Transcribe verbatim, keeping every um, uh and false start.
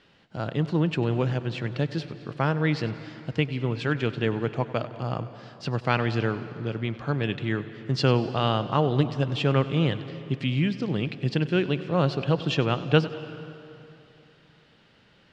uh, influential in what happens here in Texas with refineries. And I think even with Sergio today, we're going to talk about um, some refineries that are that are being permitted here. And so um, I will link to that in the show note. And if you use the link, it's an affiliate link for us, so it helps the show out. It doesn't